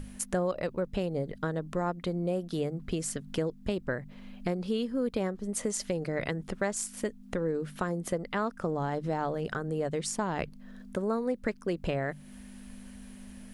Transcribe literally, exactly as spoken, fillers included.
as though it were painted on a Brobdingnagian piece of gilt paper, and he who dampens his finger and thrusts it through finds an alkali valley on the other side. The lonely prickly pear